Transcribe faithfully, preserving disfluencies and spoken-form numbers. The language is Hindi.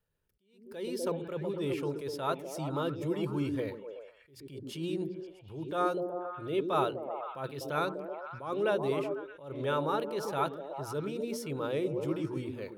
कई संप्रभु देशों के साथ सीमा जुड़ी हुई है। इसकी चीन, भूटान, नेपाल, पाकिस्तान, बांग्लादेश और म्यांमार के साथ ज़मीनी सीमाएँ जुड़ी हुई हैं।